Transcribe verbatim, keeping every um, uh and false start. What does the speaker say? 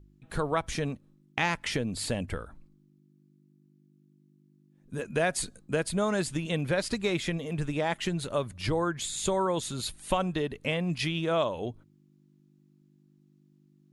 Corruption Action Center. That's that's known as the Investigation into the Actions of George Soros's funded N G O,